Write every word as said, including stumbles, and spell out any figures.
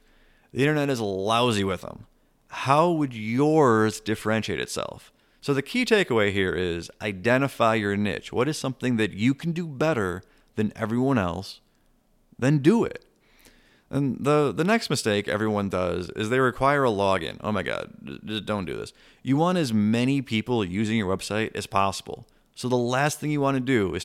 The internet is lousy with them. How would yours differentiate itself? So the key takeaway here is identify your niche. What is something that you can do better than everyone else? Then do it. And the, the next mistake everyone does is they require a login. Oh my God, just don't do this. You want as many people using your website as possible. So the last thing you want to do is